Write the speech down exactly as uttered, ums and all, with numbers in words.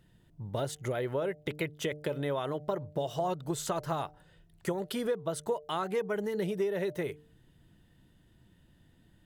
Bus driver ticket check करने वालों पर बहुत गुस्सा था क्योंकि वे बस को आगे बढ़ने नहीं दे रहे थे।